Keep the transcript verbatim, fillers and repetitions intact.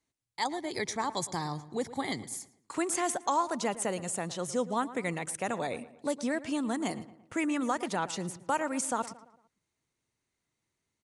Elevate your travel style with Quince. Quince has all the jet-setting essentials you'll want for your next getaway, like European linen, premium luggage options, buttery soft...